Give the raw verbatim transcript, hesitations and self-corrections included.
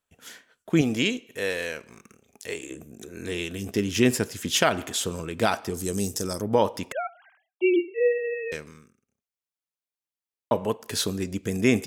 Quindi eh, eh, le, le intelligenze artificiali che sono legate ovviamente alla robotica, e, eh, robot che sono dei dipendenti